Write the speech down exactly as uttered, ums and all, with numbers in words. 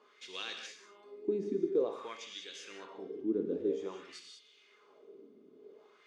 Juárez, conhecido pela forte ligação à cultura da região dos